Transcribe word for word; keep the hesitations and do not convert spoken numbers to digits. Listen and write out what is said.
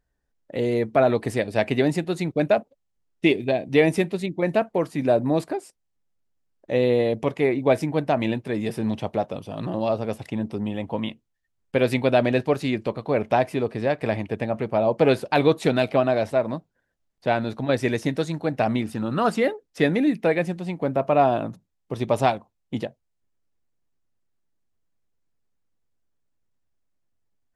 eh, para lo que sea. O sea, que lleven ciento cincuenta. Sí, o sea, lleven ciento cincuenta por si las moscas, eh, porque igual cincuenta mil entre diez es mucha plata. O sea, no vas a gastar quinientos mil en comida. Pero cincuenta mil es por si toca coger taxi o lo que sea, que la gente tenga preparado. Pero es algo opcional que van a gastar, ¿no? O sea, no es como decirle ciento cincuenta mil, sino no, cien, cien mil y traigan ciento cincuenta para, por si pasa algo. Y ya.